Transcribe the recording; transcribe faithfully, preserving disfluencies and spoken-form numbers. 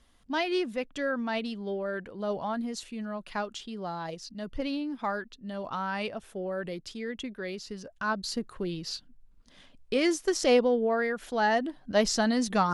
Mighty victor, mighty lord, low on his funeral couch he lies. No pitying heart, no eye afford a tear to grace his obsequies. Is the sable warrior fled? Thy son is gone.